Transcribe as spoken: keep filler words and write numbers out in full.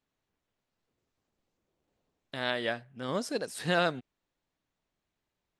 Ah, ya. No, suena, suena